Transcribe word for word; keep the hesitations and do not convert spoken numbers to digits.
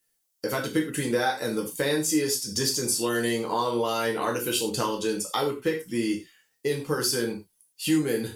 If I had to pick between that and the fanciest distance learning, online, artificial intelligence, I would pick the in-person human